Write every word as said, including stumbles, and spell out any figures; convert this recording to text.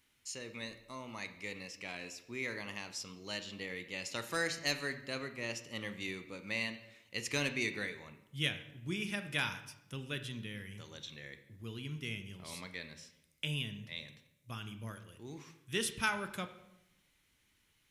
segment. Oh my goodness, guys. We are going to have some legendary guests. Our first ever double guest interview, but man, it's going to be a great one. Yeah, we have got the legendary. The legendary. William Daniels. Oh my goodness. And. And. Bonnie Bartlett. Oof. This power couple.